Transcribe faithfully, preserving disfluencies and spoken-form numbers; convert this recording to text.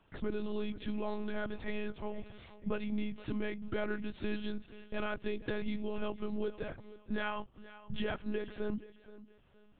He's been in the league too long to have his hands full, but he needs to make better decisions, and I think that he will help him with that. Now, Jeff Nixon.